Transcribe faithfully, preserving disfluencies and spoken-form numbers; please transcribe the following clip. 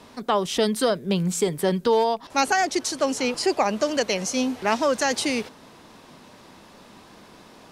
到深圳明显增多。马上要去吃东西，吃广东的点心，然后再去。